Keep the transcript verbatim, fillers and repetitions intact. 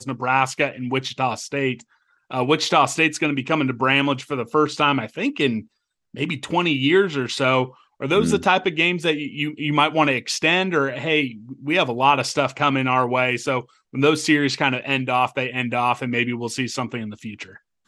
Nebraska and Wichita State. Uh, Wichita State's going to be coming to Bramlage for the first time, I think, in maybe twenty years or so. Are those mm. the type of games that you, you might want to extend, or, hey, we have a lot of stuff coming our way, so when those series kind of end off, they end off, and maybe we'll see something in the future?